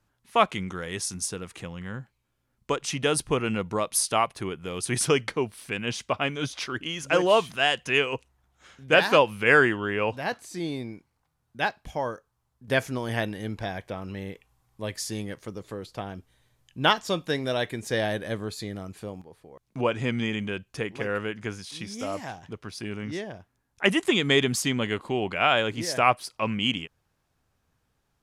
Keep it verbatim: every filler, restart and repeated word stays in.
fucking Grace instead of killing her. But she does put an abrupt stop to it, though. So he's like, go finish behind those trees. Which, I love that, too. That, that felt very real. That scene, that part definitely had an impact on me, like seeing it for the first time. Not something that I can say I had ever seen on film before. What, him needing to take care like, of it because she stopped yeah. the proceedings? Yeah. I did think it made him seem like a cool guy. Like, he yeah. stops immediately.